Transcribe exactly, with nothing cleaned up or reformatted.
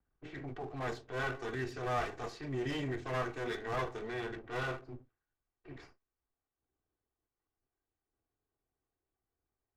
fica um pouco mais perto ali, sei lá, Itacimirim, me falaram que é legal também ali perto.